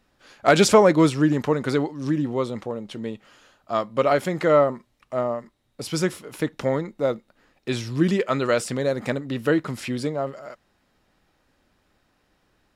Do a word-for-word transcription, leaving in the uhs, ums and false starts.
I just felt like it was really important because it really was important to me. Uh, but I think um, uh, a specific point that is really underestimated and can be very confusing. I've,